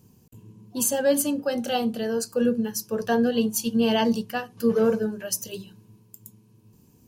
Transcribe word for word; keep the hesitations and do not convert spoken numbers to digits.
Isabel se encuentra entre dos columnas, portando la insignia heráldica Tudor de un rastrillo.